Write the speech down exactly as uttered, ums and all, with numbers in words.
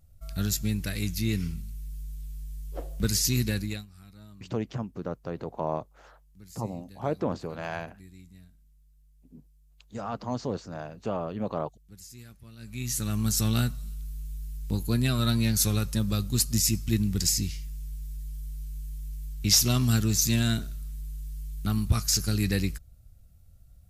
harus minta izin, bersih dari yang haram. 一人キャンプだったりとか、多分流行ってますよね。いやー楽しそうですね。じゃあ今から。Bersih apalagi selama sholat. Pokoknya orang yang sholatnya bagus disiplin bersih. Islam harusnya nampak sekali dari